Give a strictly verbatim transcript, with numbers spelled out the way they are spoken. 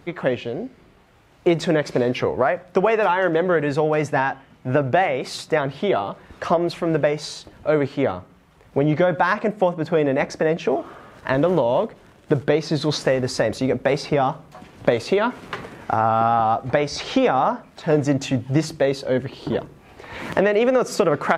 equation into an exponential, right? The way that I remember it is always that the base down here comes from the base over here. When you go back and forth between an exponential and a log, the bases will stay the same. So you get base here, base here. Uh, base here turns into this base over here. And then even though it's sort of a crash